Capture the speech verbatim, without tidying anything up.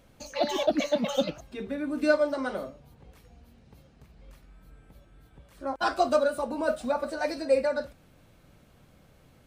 केबे भी बुद्धि हबन तमन ताको दबरे सब म छुआ पछ लागे त एटा